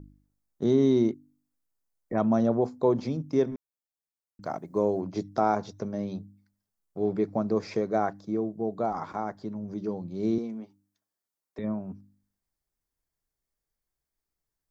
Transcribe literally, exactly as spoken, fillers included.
E, e amanhã eu vou ficar o dia inteiro, cara, igual de tarde também. Vou ver quando eu chegar aqui, eu vou agarrar aqui num videogame. Tem um.